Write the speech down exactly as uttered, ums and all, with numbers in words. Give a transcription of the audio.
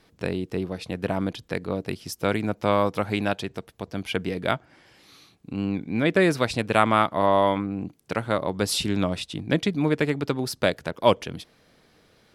tej, tej właśnie dramy czy tego, tej historii, no to trochę inaczej to potem przebiega. No i to jest właśnie drama o trochę o bezsilności. No i czyli mówię tak, jakby to był spektakl o czymś.